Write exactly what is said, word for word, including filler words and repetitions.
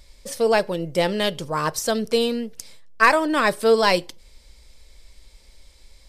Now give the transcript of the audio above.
I feel like when Demna drops something, I don't know, I feel like